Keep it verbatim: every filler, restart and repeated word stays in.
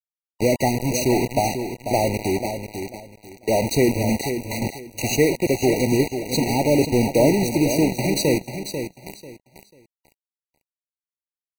Hver gang han så et barn, legede med det. Jeg omtalte ham socialpædagoger med, som arbejdede på en døgninstitution, og han sagde,